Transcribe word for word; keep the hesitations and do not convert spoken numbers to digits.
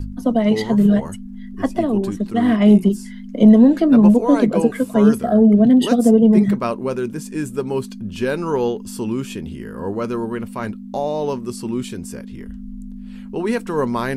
صعب أعيشها دلوقتي حتى لو وصفناها عادي، لأن ممكن من بكرة تبقى ذكرى كويسة قوي وأنا مش واخدة بالي منها. Think about whether this is the most general solution here or whether we're going to find all of the solution set here. Well, we have to remind